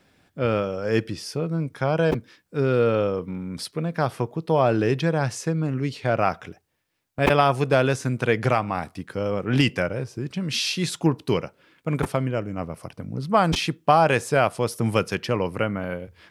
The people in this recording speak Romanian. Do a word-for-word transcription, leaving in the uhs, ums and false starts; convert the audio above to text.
uh, episod în care uh, spune că a făcut o alegere asemenea lui Heracle. El a avut de ales între gramatică, litere, să zicem, și sculptură. Pentru că familia lui nu avea foarte mulți bani și pare să a fost învățăcel o vreme